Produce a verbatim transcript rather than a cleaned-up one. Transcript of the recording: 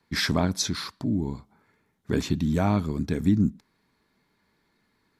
die schwarze Spur, welche die Jahre und der Wind